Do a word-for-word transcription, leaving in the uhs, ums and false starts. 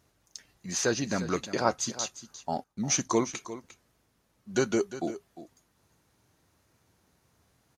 Il s'agit d'un bloc erratique en muschelkalk de de haut.